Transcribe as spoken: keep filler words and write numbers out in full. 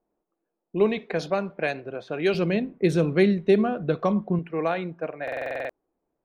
L'únic que es van prendre seriosament és el vell tema de com controlar Internet.